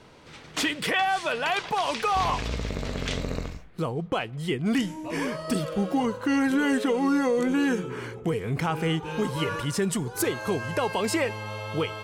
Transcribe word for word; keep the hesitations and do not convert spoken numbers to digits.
请 Kevin 来报告。老板严厉，抵不过瞌睡虫有力。韦恩咖啡为眼皮撑住最后一道防线。韦